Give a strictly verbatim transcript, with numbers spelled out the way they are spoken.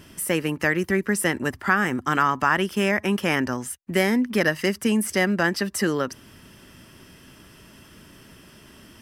saving thirty-three percent with Prime on all body care and candles. Then get a fifteen stem bunch of tulips